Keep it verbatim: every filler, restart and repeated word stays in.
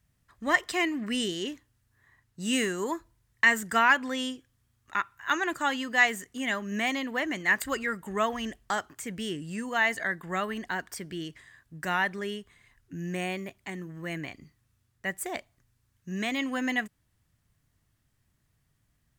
What can we, you, as godly, I'm going to call you guys, you know, men and women. That's what you're growing up to be. You guys are growing up to be godly men and women. That's it. Men and women of